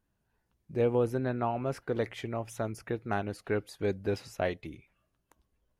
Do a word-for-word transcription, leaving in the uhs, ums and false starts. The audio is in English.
There was an enormous collection of Sanskrit manuscripts with the society.